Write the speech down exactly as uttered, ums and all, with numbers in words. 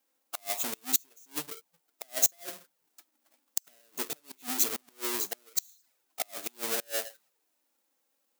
uh, from the U C S E uh, side. And depending if you use a Windows, Linux, uh, VMware,